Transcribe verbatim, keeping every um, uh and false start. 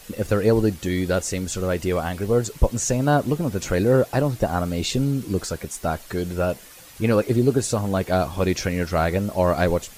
if they're able to do that same sort of idea with Angry Birds. But in saying that, looking at the trailer, I don't think the animation looks like it's that good. That, you know, like if you look at something like uh, How to Train Your Dragon, or I watched